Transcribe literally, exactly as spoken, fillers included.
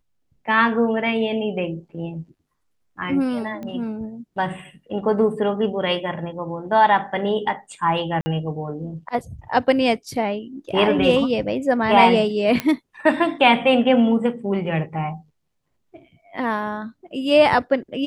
कहाँ घूम रहे हैं ये नहीं देखती है। आंटी है ना हम्म। ये, हम्म। बस इनको दूसरों की बुराई करने को बोल दो और अपनी अच्छाई करने को बोल दो। अच- अपनी अच्छाई। यार फिर देखो यही है भाई, जमाना कैसे यही है। कैसे इनके मुंह से फूल झड़ता है। हाँ, ये अपन